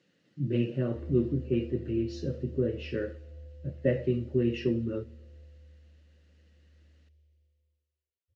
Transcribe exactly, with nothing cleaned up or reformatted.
may help lubricate the base of the glacier, affecting glacial motion.